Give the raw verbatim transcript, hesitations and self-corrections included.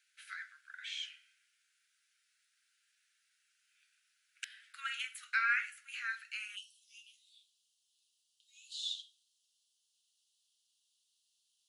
fiber brush. Going into eyes, we have a brush.